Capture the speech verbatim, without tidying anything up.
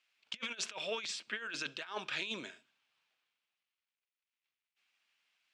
given us the Holy Spirit as a down payment.